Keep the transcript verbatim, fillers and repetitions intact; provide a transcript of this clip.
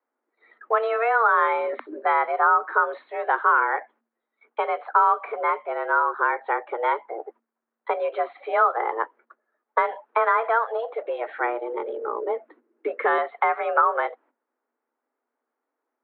When you realize that it all comes through the heart, and it's all connected, and all hearts are connected, and you just feel that. And, and I don't need to be afraid in any moment, because every moment